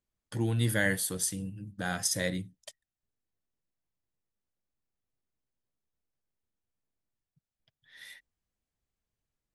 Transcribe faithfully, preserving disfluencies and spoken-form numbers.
pro universo, assim, da série.